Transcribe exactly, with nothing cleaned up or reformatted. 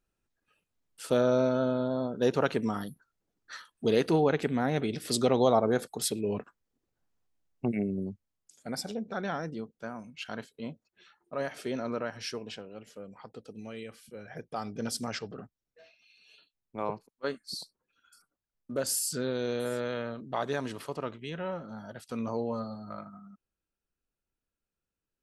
فلقيته راكب معايا، ولقيته هو راكب معايا بيلف سجاره جوه العربيه في الكرسي اللي ورا. مم. فانا سلمت عليه عادي وبتاع مش عارف ايه، رايح فين؟ قال لي رايح الشغل، شغال في محطه الميه في حته عندنا اسمها شبرا. اه كويس. بس آه، بعدها مش بفتره كبيره عرفت ان هو